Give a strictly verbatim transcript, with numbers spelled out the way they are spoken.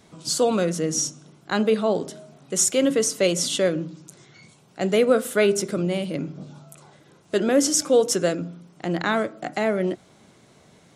saw Moses, and behold, the skin of his face shone, and they were afraid to come near him. But Moses called to them, and Aaron